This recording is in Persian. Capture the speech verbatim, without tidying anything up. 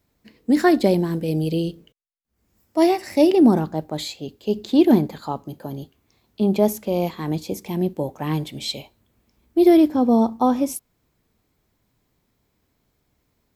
میخوای جای من بمیری؟ باید خیلی مراقب باشی که کی رو انتخاب میکنی. اینجاست که همه چیز کمی بغرنج میشه. میدوری کاوا آهسته